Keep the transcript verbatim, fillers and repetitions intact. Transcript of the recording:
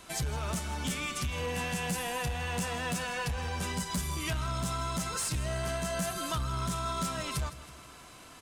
这一天，让血脉